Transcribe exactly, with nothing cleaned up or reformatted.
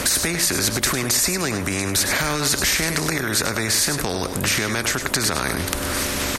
Spaces between ceiling beams house chandeliers of a simple geometric design.